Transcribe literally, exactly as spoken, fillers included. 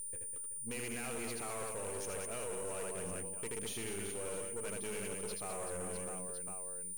maybe now he's powerful, he's like, oh, well, I can like pick and choose what, what I'm doing with this power and this power and power. And